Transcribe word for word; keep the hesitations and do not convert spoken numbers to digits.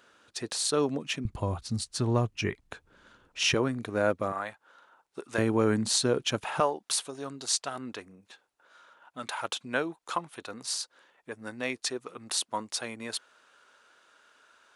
so much importance to logic, showing thereby that they were in search of helps for the understanding, and had no confidence in the native and spontaneous